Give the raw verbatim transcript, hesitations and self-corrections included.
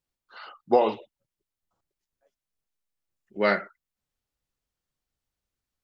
Bon, ouais.